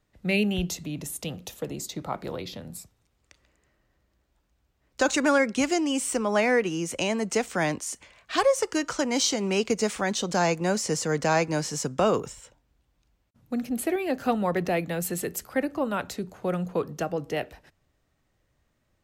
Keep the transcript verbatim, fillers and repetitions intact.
may need to be distinct for these two populations. Doctor Miller, given these similarities and the difference, how does a good clinician make a differential diagnosis or a diagnosis of both? When considering a comorbid diagnosis, it's critical not to quote-unquote double dip.